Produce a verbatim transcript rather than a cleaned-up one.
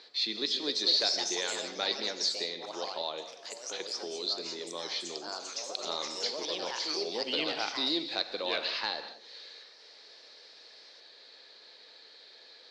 She literally just sat me down and made me understand what I had caused and the emotional, um, not trauma, the impact, the impact that I had had.